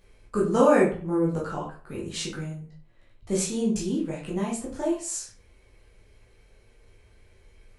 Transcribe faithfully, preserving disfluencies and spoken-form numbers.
"Good Lord!" murmured Lecoq, greatly chagrined. "Does he indeed recognize the place?"